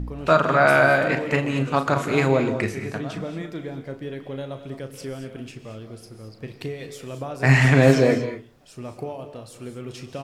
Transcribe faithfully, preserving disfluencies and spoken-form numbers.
per eh, e te ne infalcar e vuole che si Principalmente dobbiamo capire qual è l'applicazione principale in questo caso, perché sulla base Eh, beh, di- sì. sulla quota, sulle velocità